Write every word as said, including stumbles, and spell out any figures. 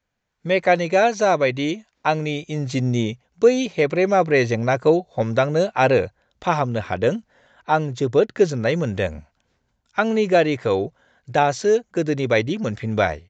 मेकानिकआ जा बायदि आंनि इन्जिननि बै हेब्रे-माब्रे जेंनाखौ हमदांनो आरो फाहामनो हादों, आं जोबोद गोजोन्नाय मोनदों। आंनि गारिखौ दासो गोदोनि बायदि मोनफिनबाय।